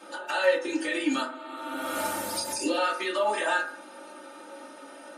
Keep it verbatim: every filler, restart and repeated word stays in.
آية كريمة وفي ضوئها